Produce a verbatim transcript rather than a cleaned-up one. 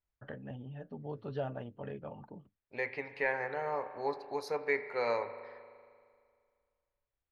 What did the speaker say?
नहीं है तो वो तो जाना ही पड़ेगा उनको। लेकिन क्या है ना, वो वो सब एक